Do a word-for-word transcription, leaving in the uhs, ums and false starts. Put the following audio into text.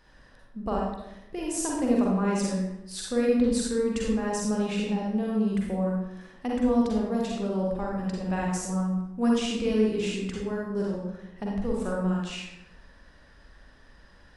But, being something of a miser, scraped and screwed to amass money she had no need for, and dwelt in a wretched little apartment in a back slum, whence she daily issued to work little and pilfer much.